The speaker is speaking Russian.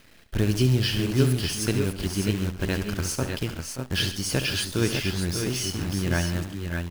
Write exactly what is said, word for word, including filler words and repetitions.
Проведение жеребьевки с целью определения порядка рассадки на шестьдесят шестой очередной сессии Генерального